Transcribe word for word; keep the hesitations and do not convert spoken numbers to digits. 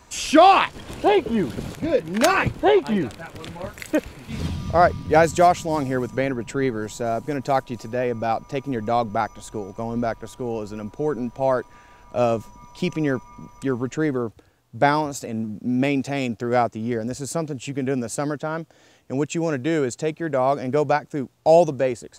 Shot! Thank you. Good night. Thank you. I got that one, Mark. All right, guys, Josh Long here with Banded Retrievers. Uh, I'm going to talk to you today about taking your dog back to school. Going back to school is an important part of keeping your, your retriever balanced and maintained throughout the year. And this is something that you can do in the summertime. And what you want to do is take your dog and go back through all the basics.